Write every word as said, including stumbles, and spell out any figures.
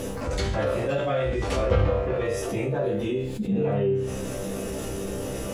Azienda mai dispare the best thing that I did in life.